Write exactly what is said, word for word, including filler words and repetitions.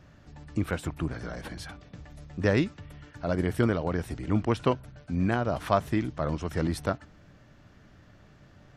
infraestructuras de la defensa. De ahí a la dirección de la Guardia Civil, un puesto nada fácil para un socialista